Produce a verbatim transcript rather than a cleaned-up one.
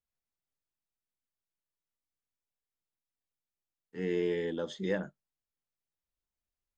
Eh, la obsidiana.